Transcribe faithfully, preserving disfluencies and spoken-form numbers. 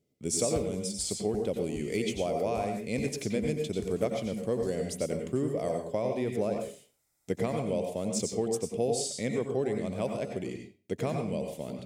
The Sutherlands support W H Y Y and its commitment to the production of programs that improve our quality of life. The Commonwealth Fund supports the Pulse and reporting on health equity. The Commonwealth Fund,